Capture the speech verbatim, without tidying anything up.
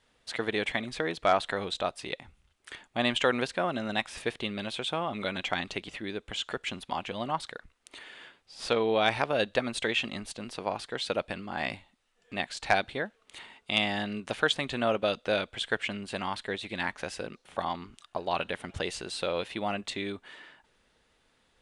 Oscar Video Training Series by Oscar Host dot C A. My name is Jordan Visco, and in the next fifteen minutes or so I'm going to try and take you through the prescriptions module in Oscar. So I have a demonstration instance of Oscar set up in my next tab here, and the first thing to note about the prescriptions in Oscar is you can access it from a lot of different places. So if you wanted to